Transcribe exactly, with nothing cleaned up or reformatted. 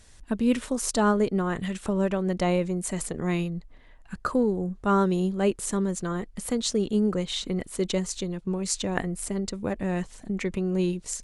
A beautiful starlit night had followed on the day of incessant rain. A cool, balmy, late summer's night, essentially English in its suggestion of moisture and scent of wet earth and dripping leaves.